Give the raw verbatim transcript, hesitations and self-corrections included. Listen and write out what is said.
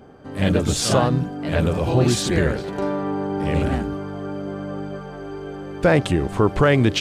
and of the Son, and of the Holy Spirit. Amen. Thank you for praying the